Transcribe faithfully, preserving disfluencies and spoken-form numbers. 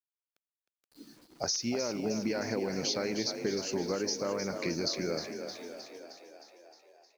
Hacía algún viaje a Buenos Aires, pero su hogar estaba en aquella ciudad.